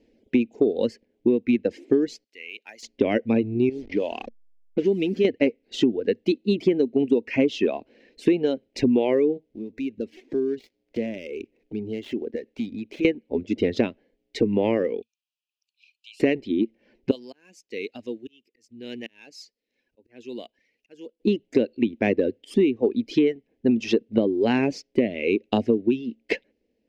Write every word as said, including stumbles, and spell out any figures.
because will be the first day I start my new job. 他说明天哎是我的第一天的工作开始啊，所以呢 tomorrow will be the first day， 明天是我的第一天，我们就填上 tomorrow。第三题 The last day of a week is known as OK 他说了，他说一个礼拜的最后一天，那么就是 the last day of a week。